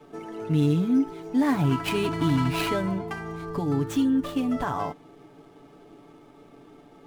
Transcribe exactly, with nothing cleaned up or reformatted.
民赖之以生，古今天道。